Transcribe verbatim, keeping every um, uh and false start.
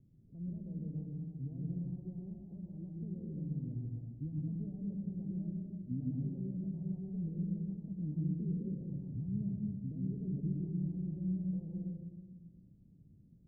पंद्रह बेडों का वार्ड बनाया गया है और अलग से वार्ड बनाया गया है। यहाँ पर जो है बच्चे जाने लगाई गई है। बताया जा रहा है कि मेरठ में अब तक नाइन्टी एट अट्ठानवे डेंगू के मरीज सामने आ चुके हैं और